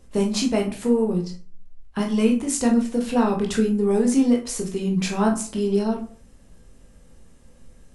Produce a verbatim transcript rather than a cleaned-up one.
Then she bent forward and laid the stem of the flower between the rosy lips of the entranced Gaillard.